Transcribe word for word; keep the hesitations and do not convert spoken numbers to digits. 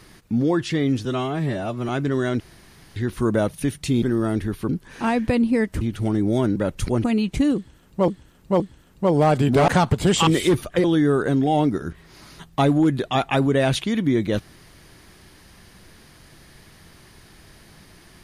more change than I have, and I've been around here for about fifteen. Been around here for I've been here tw- twenty-one, about twenty. twenty-two. Well, well, well, la-di-da competition. If earlier and longer, I would, I, I would ask you to be a guest.